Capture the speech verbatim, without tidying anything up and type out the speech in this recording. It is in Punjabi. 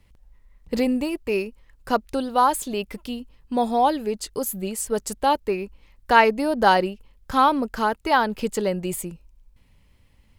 ਰਿੰਦੀ ਤੇ ਖਬਤੁਲਵਾਸ ਲੇਖਕੀ ਮਾਹੌਲ ਵਿਚ ਉਸ ਦੀ ਸਵੱਛਤਾ ਤੇ ਕਾਇਦਿਓਦਾਰੀ ਖਾਹ-ਮਖਾਹ ਧਿਆਨ ਖਿੱਚ ਲੈਂਦੀ ਸੀ.